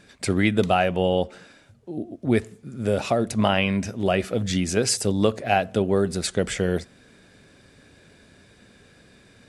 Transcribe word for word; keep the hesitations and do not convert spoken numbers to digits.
to read the Bible with the heart, mind, life of Jesus, to look at the words of Scripture